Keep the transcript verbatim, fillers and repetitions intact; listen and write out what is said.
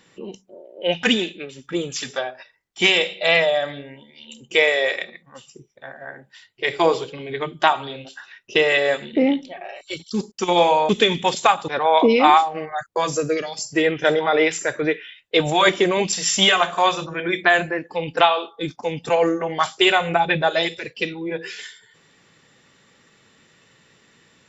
un, pri- un principe che è, mm, che, eh, che cosa, che non mi ricordo, Tamlin, che mm, Sì, è tutto, tutto impostato, però sì, ha una cosa grossa dentro, animalesca, così, e vuoi che non ci sia la cosa dove lui perde il, contra- il controllo, ma per andare da lei perché lui